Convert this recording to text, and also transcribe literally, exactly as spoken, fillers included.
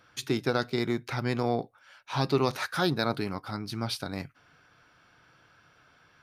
していただけるためのハードルは高いんだなというのは感じましたね。